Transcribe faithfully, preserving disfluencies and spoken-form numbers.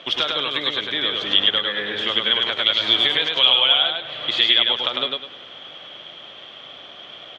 Gustar con los cinco sentidos, y creo que es lo que tenemos que hacer las instituciones, colaborar y seguir apostando.